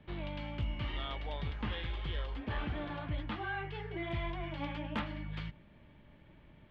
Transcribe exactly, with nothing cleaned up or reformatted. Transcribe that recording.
I wanna say yo.